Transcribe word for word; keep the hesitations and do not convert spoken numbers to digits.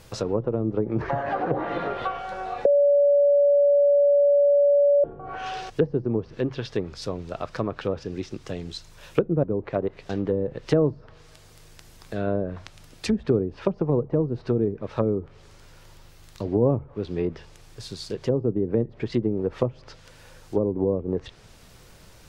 Wasser Water trinken. This is the most interesting song that I've come across in recent times, written by Bill Caddick, and uh, it tells uh, two stories. First of all, it tells the story of how a war was made. This is, it tells of the events preceding the First World War in the